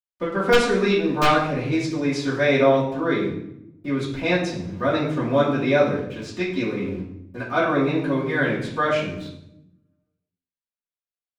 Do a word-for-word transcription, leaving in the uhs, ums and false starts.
But Professor Liedenbrock had hastily surveyed all three. He was panting, running from one to the other, gesticulating, and uttering incoherent expressions.